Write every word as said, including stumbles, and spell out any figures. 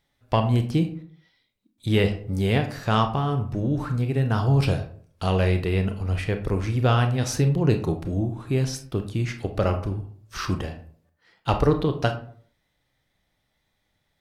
paměti je nějak chápán Bůh někde nahoře, ale jde jen o naše prožívání a symboliku. Bůh je totiž opravdu všude. A proto tak